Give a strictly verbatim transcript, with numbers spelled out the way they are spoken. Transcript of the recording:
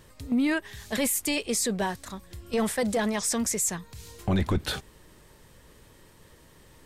mieux rester et se battre. Et en fait, Dernière Song, c'est ça. On écoute.